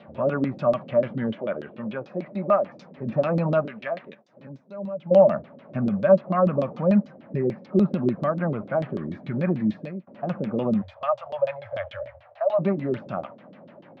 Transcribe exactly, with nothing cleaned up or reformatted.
Potteries top cashmere sweaters from just sixty bucks, Italian leather jackets, and so much more. And the best part about Quint, they exclusively partner with factories committed to safe, ethical, and responsible manufacturing. Elevate your style.